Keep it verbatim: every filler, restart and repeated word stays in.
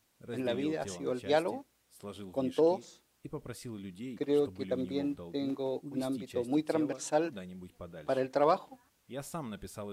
en la vida ha sido el diálogo con todos. Creo que también tengo un ámbito muy transversal para el trabajo.